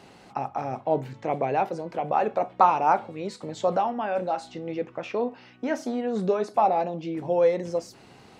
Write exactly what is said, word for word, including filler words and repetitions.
a, a óbvio, trabalhar, fazer um trabalho para parar com isso, começou a dar um maior gasto de energia pro cachorro, e assim os dois pararam de roer as